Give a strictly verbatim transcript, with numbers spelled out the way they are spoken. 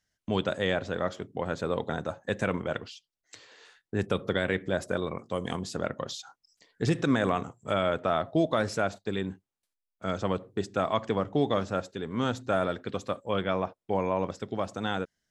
muita E R C kaksikymmentä-pohjaisia tokeneita Ethereum-verkossa. Ja sitten totta kai Ripple ja Stellar toimii omissa verkoissaan. Ja sitten meillä on tämä kuukausisäästötilin. Sä voit pistää aktivoida kuukausisäästötilin myös täällä, eli tuosta oikealla puolella olevasta kuvasta näet,